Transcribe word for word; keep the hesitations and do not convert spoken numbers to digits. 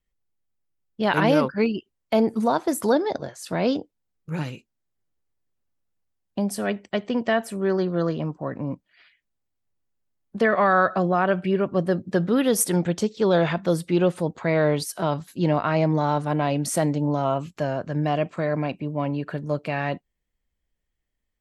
Yeah, I know. agree. And love is limitless, right? Right. And so I, I think that's really, really important. There are a lot of beautiful, the, the Buddhists in particular have those beautiful prayers of, you know, I am love and I am sending love. The, the metta prayer might be one you could look at.